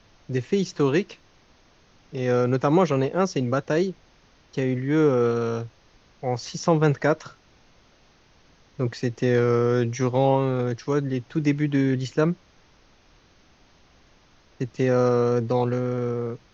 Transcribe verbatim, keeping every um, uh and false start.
des faits historiques. Et euh, notamment, j'en ai un, c'est une bataille qui a eu lieu euh, en six cent vingt-quatre. Donc c'était euh, durant, euh, tu vois, les tout débuts de l'islam. C'était euh, dans le